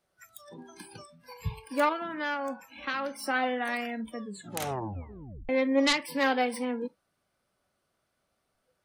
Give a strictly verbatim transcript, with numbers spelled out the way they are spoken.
Y'all don't know how excited I am for this call. And then the next mail day is going to be